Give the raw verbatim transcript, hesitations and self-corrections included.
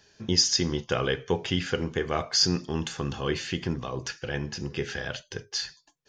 ist sie mit Aleppo-Kiefern bewachsen und von häufigen Waldbränden gefährdet.